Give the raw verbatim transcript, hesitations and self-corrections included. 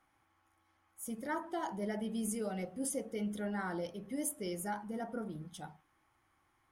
Si tratta della divisione più settentrionale e più estesa della provincia.